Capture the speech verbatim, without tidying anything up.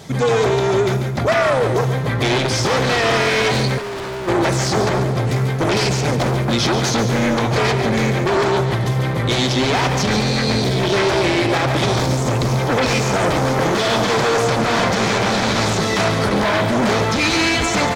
Et le soleil poisson pour les feux, les jours sont plus longs et plus beaux. Et j'ai attiré la brise pour les hommes, pour leur ça m'a dit. Comment vous le dire, c'est